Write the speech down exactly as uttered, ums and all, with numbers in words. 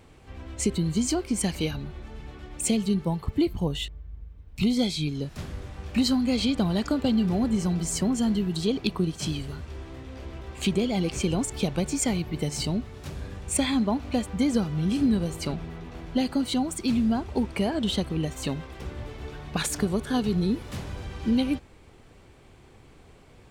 C'est une vision qui s'affirme, celle d'une banque plus proche, plus agile, plus engagée dans l'accompagnement des ambitions individuelles et collectives. Fidèle à l'excellence qui a bâti sa réputation, Saham Bank place désormais l'innovation, la confiance et l'humain au cœur de chaque relation. Parce que votre avenir mérite